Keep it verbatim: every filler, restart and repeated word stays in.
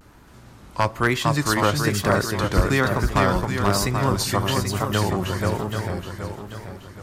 Operations, Operations expressed in Darcy typically are compiled with a single instruction with no overhead.